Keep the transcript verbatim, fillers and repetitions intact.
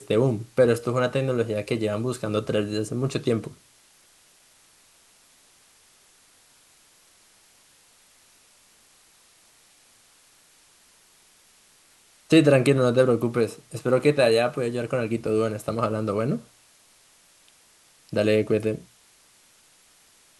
este boom, pero esto es una tecnología que llevan buscando tres desde hace mucho tiempo. Sí, tranquilo, no te preocupes. Espero que te haya podido ayudar con algo, Duan. Estamos hablando, bueno. Dale, cuídate.